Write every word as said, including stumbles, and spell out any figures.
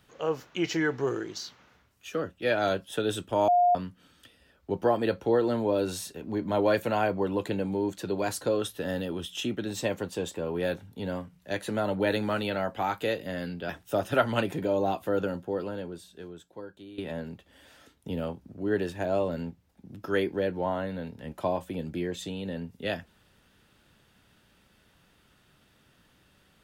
of each of your breweries. Sure. Yeah. Uh, so this is Paul. Um, what brought me to Portland was we, my wife and I were looking to move to the West Coast, and it was cheaper than San Francisco. We had, you know, X amount of wedding money in our pocket, and I thought that our money could go a lot further in Portland. It was it was quirky and, you know, weird as hell, and great red wine and, and coffee and beer scene, and yeah.